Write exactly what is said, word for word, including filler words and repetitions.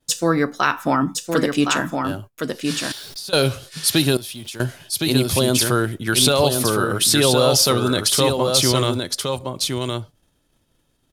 for your platform for, for the future platform, yeah. for the future. So speaking of the future, speaking any of the plans future, for yourself plans or for C L S over the next twelve months, you want to, the next twelve months, you want to